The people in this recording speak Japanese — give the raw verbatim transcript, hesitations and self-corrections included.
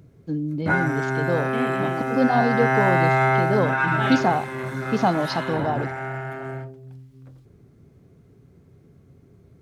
住んでるんですけど、まあ、国内旅行ですけど、あのピサ、ピサの斜塔がある